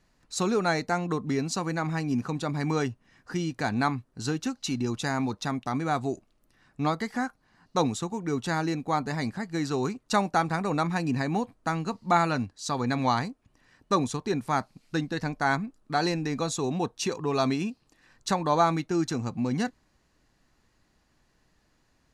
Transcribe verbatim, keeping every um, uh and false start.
Số liệu này tăng đột biến so với năm hai nghìn không trăm hai mươi, khi cả năm giới chức chỉ điều tra một trăm tám mươi ba vụ. Nói cách khác, tổng số cuộc điều tra liên quan tới hành khách gây rối trong tám tháng đầu năm hai nghìn không trăm hai mươi mốt tăng gấp ba lần so với năm ngoái. Tổng số tiền phạt tính tới tháng tám đã lên đến con số một triệu đô la Mỹ, trong đó ba mươi tư trường hợp mới nhất